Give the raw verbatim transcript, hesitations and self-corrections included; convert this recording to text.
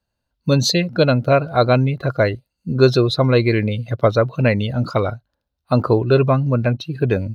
मोनसे गोनांथार आगाननि थाखाय गोजौ सामलायगिरिनि हेफाजाब होनायनि आंखाला आंखौ लोरबां मोन्दांथि होदों।